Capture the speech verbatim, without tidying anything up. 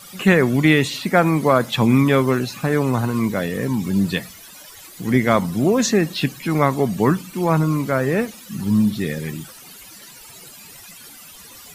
어떻게 우리의 시간과 정력을 사용하는가의 문제, 우리가 무엇에 집중하고 몰두하는가의 문제를